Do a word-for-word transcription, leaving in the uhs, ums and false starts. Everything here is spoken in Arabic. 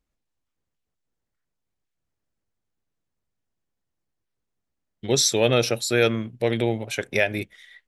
بص، وانا شخصيا برضو بشك يعني